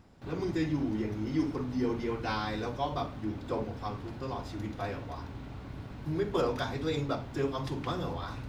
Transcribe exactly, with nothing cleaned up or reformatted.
แล้วมึงจะอยู่อย่างนี้อยู่คนเดียวเดียวดายแล้วก็แบบอยู่จมกับความทุกข์ตลอดชีวิตไปเหรอวะมึงไม่เปิดโอกาสให้ตัวเองแบบเจอความสุขบ้างเหรอวะ